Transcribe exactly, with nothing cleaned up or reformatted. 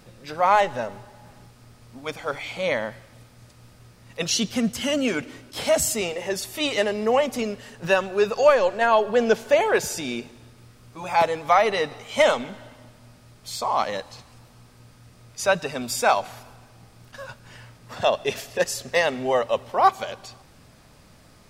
dry them with her hair. And she continued kissing his feet and anointing them with oil. Now, when the Pharisee who had invited him saw it, he said to himself, well, if this man were a prophet,